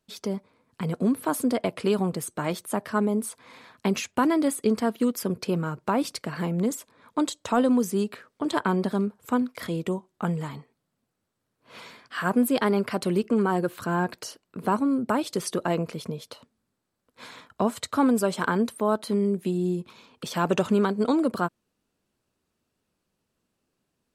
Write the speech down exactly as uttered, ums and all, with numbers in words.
eine umfassende Erklärung des Beichtsakraments, ein spannendes Interview zum Thema Beichtgeheimnis und tolle Musik, unter anderem von Credo Online. Haben Sie einen Katholiken mal gefragt, warum beichtest du eigentlich nicht? Oft kommen solche Antworten wie, ich habe doch niemanden umgebracht.